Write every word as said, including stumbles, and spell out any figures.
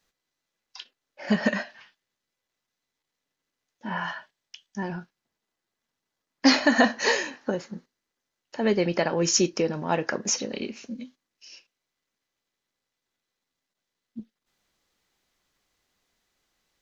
ああ、なるほど。そうですね。食べてみたら美味しいっていうのもあるかもしれないですね。